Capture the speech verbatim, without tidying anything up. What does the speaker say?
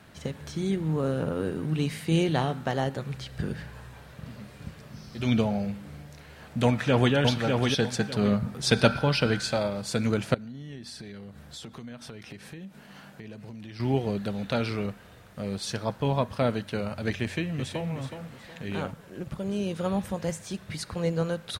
petit à petit, où, euh, où les faits, là, baladent un petit peu. Et donc, dans, dans le clairvoyage, clairvoyage cette, cette, euh, cette approche avec sa, sa nouvelle famille, et c'est, euh, ce commerce avec les fées, et la brume des jours, euh, davantage euh, ses rapports après avec, euh, avec les fées, il me semble. Et, euh... Alors, le premier est vraiment fantastique, puisqu'on est dans notre